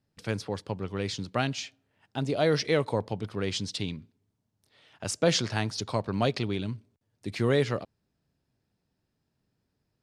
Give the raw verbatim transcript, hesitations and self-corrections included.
Defence Force Public Relations Branch, and the Irish Air Corps Public Relations Team. A special thanks to Corporal Michael Whelan, the curator